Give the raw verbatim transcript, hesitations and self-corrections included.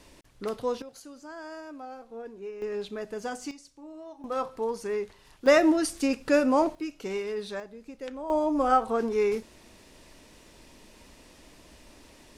L'autre jour, sous un marronnier, je m'étais assise pour me reposer. Les moustiques m'ont piqué, j'ai dû quitter mon marronnier.